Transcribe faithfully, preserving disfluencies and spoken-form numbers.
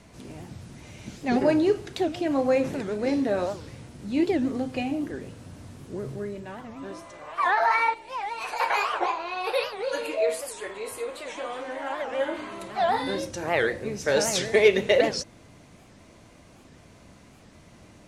Yeah. Now, when you took him away from the window, you didn't look angry. Were, were you not angry? Look at your sister. Do you see what you're showing her right now? He was tired and frustrated. Tired.